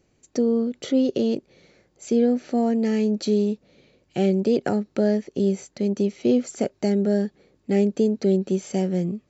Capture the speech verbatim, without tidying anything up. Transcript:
two three eight Zero four nine G and Date of birth IS twenty Fifth September nineteen twenty seven